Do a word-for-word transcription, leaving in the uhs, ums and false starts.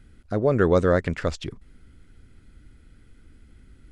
I wonder whether I can trust you.